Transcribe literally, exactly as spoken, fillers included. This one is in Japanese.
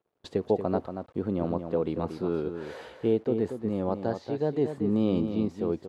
していこうかなというふうに思っております。えーとですね、私がですね、人生を生き